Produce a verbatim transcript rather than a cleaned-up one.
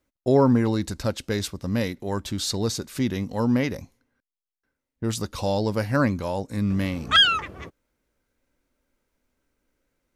or merely to touch base with a mate, or to solicit feeding or mating. Here's the call of a herring gull in Maine.